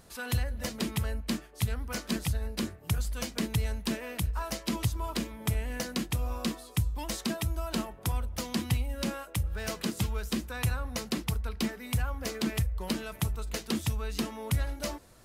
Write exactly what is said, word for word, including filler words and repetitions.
Sales de mi mente, siempre presente. Yo estoy pendiente a tus movimientos, buscando la oportunidad. Veo que subes Instagram, no te importa el que dirán, baby. Con las fotos que tú subes yo muriendo.